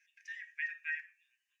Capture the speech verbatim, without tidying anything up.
จะอยู่ไปทำไม